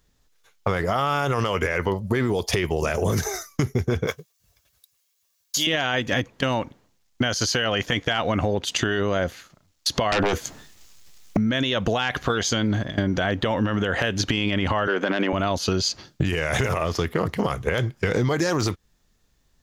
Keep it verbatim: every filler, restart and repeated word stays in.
I'm like, I don't know, Dad, but maybe we'll table that one. Yeah, I, I don't necessarily think that one holds true. I've sparred with many a black person, and I don't remember their heads being any harder than anyone else's. Yeah, I know. I was like, oh, come on, Dad. Yeah, and my dad was a